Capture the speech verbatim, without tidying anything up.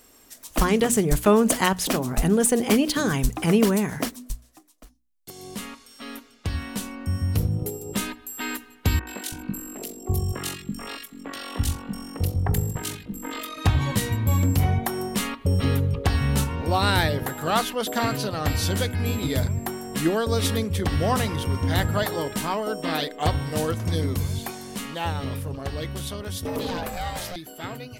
Find us in your phone's app store and listen anytime, anywhere. Live across Wisconsin on Civic Media, you're listening to Mornings with Pat Kreitlow, powered by Up North News. Now, from our Lake Wissota studio, the founding